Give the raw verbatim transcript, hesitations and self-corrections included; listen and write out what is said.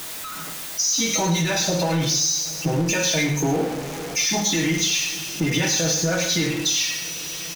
Six candidats sont en lice, dont Loukachenko, Choukievitch et Vyacheslav Kievitch.